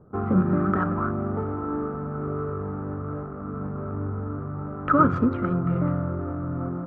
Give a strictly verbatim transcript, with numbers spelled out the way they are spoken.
C'est mon monde à moi. Toi aussi, tu as une bulle.